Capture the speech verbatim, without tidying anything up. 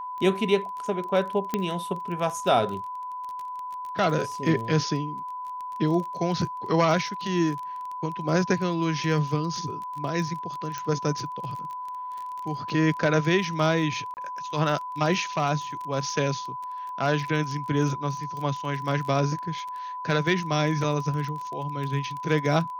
E eu queria saber qual é a tua opinião sobre privacidade. Cara, assim, é, assim eu, eu acho que quanto mais a tecnologia avança, mais importante a privacidade se torna. Porque cada vez mais se torna mais fácil o acesso às grandes empresas, nossas informações mais básicas. Cada vez mais elas arranjam formas de a gente entregar